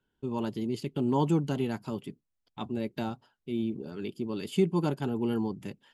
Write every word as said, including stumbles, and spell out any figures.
বলা যায় জিনিসটা একটা নজরদারি রাখা উচিত। আপনার একটা এই আ মানে কি বলে শিল্প কারখানাগুলোর মধ্যে।